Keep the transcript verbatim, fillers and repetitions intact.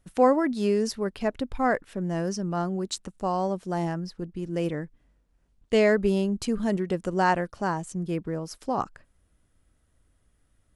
The forward ewes were kept apart from those among which the fall of lambs would be later, there being two hundred of the latter class in Gabriel's flock.